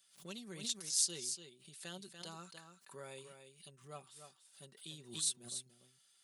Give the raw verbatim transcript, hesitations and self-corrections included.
When he reached the sea, he found it dark, grey, and rough, and evil-smelling.